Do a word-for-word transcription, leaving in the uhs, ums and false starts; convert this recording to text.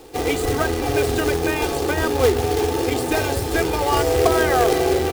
He's threatened Mister McMahon's family. He set a symbol on fire.